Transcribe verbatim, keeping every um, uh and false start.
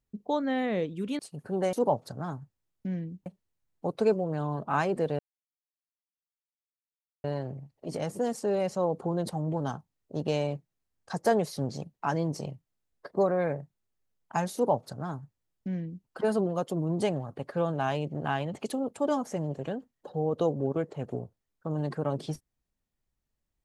인권을 유린, 그치. 근데 수가 없잖아. 음, 어떻게 보면 아이들은 이제 에스엔에스에서 보는 정보나 이게 가짜 뉴스인지 아닌지 그거를 알 수가 없잖아. 음, 그래서 뭔가 좀 문제인 것 같아. 그런 나이, 나이는 특히 초, 초등학생들은 더더욱 모를 테고. 그러면은 그런